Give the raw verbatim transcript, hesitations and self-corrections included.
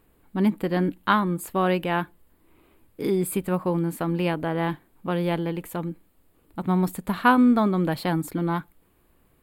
Man är inte den ansvariga i situationen som ledare vad det gäller liksom att man måste ta hand om de där känslorna.